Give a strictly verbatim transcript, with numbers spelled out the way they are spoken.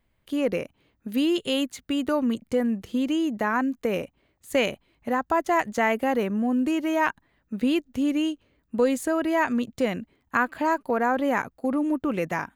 ᱠᱤᱭᱟᱹ ᱨᱮ, ᱵᱷᱤ H P ᱫᱚ ᱢᱤᱫᱴᱟᱝ ᱫᱷᱤᱨᱤ ᱫᱟᱱ ᱛᱮ ᱥᱮ ᱨᱟᱯᱟᱪᱟᱜ ᱡᱟᱭᱜᱟ ᱨᱮ ᱢᱚᱱᱫᱤᱨ ᱨᱮᱭᱟᱜ ᱵᱷᱤᱛ ᱫᱷᱤᱨᱤ ᱵᱟᱹᱭᱥᱟᱹᱣ ᱨᱮᱭᱟᱜ ᱢᱤᱫᱴᱟᱝ ᱟᱠᱷᱲᱟ ᱠᱚᱨᱟᱣ ᱨᱮᱭᱟᱜ ᱠᱩᱨᱩᱢᱩᱴᱩ ᱞᱮᱫᱟ ᱾